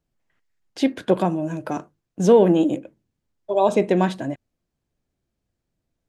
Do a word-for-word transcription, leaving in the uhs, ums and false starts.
チップとかもなんか、象にもらわせてましたね。